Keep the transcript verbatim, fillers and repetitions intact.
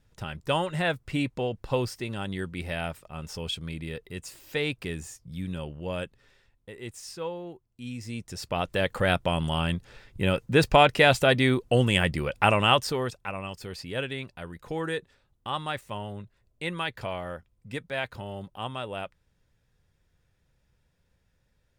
time. Don't have people posting on your behalf on social media. It's fake as you know what. It's so easy to spot that crap online. You know, this podcast I do, only I do it. I don't outsource. I don't outsource the editing. I record it on my phone, in my car, get back home, on my laptop.